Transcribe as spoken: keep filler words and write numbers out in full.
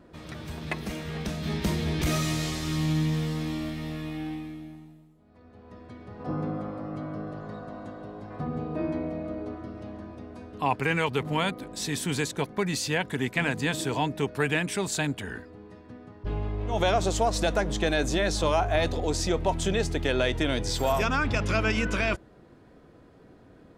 En pleine heure de pointe, c'est sous escorte policière que les Canadiens se rendent au Prudential Center. On verra ce soir si l'attaque du Canadien saura être aussi opportuniste qu'elle l'a été lundi soir. Il y en a un qui a travaillé très